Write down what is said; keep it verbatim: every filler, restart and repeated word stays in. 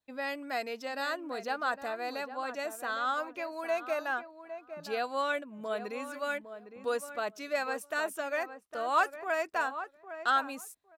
Event मॅनेजरान म्हज्या माथ्यावेलें वजें सामकें उणें केलां. जेवण, मनरिजवण, बसपाची वेवस्था सगळें तोच पळयता. आमीस